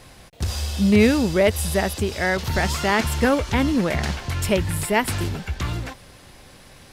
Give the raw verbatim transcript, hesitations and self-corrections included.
New Ritz Zesty Herb Fresh Stacks go anywhere. Take Zesty